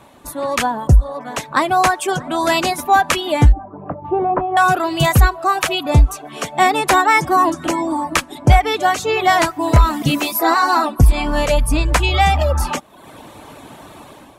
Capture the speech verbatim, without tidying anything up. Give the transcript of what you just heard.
Sober. I know what you do when it's four p m Chilling in your room, yes, I'm confident. Anytime I come through, baby, just chill like one. Give me something with it in